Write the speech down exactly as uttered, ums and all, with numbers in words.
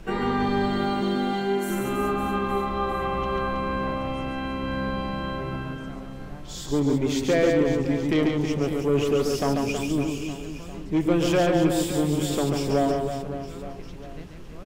Segundo mistério, meditemos na flagelação de Jesus. No Evangelho segundo São João.